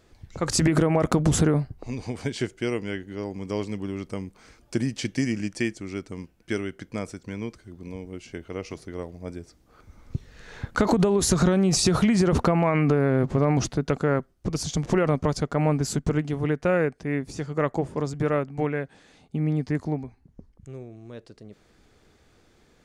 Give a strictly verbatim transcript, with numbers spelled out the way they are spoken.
Как тебе игра Марка Бусарева? Ну, вообще в первом я говорил, мы должны были уже там три-четыре лететь уже там первые пятнадцать минут, как бы, ну, вообще хорошо сыграл, молодец. Как удалось сохранить всех лидеров команды, потому что такая достаточно популярная практика, команды из Суперлиги вылетает, и всех игроков разбирают более именитые клубы? Ну, мы это не...